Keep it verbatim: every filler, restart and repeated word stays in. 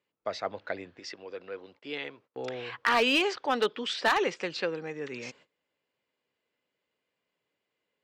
pasamos calientísimo de nuevo un tiempo. Ahí es cuando tú sales del show del mediodía.